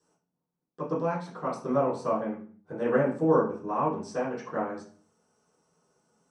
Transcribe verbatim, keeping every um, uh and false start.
But the blacks across the meadow saw him, and they ran forward with loud and savage cries.